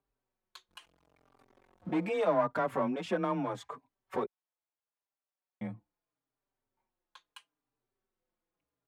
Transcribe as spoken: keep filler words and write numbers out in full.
Begin your waka from National Mosque for